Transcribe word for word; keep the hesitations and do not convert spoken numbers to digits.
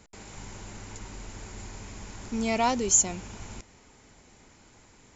не радуйся